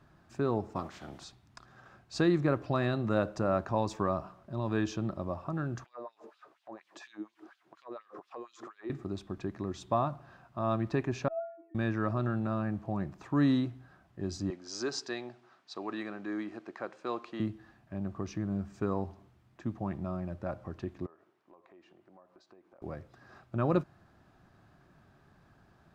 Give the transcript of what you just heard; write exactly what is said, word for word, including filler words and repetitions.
Fill functions. Say you've got a plan that uh, calls for an elevation of one hundred twelve point two. We'll call that our proposed grade for this particular spot. Um, you take a shot, measure one hundred nine point three is the existing. So what are you going to do? You hit the cut fill key, and of course you're going to fill two point nine at that particular location. You can mark the stake that way. But now what if